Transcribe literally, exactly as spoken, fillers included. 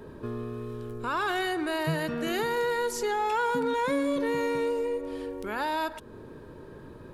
I met this young lady wrapped